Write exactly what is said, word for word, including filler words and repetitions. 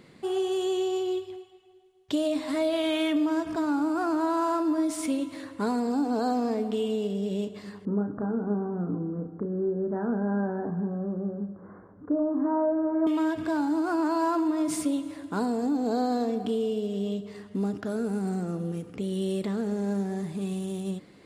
के हर मकाम से आगे मकाम तेरा है, के हर मकाम से आगे मकाम तेरा है।